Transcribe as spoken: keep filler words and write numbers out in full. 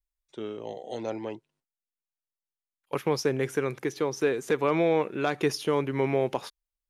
euh, en, en Allemagne? Franchement, c'est une excellente question. C'est, c'est vraiment la question du moment parce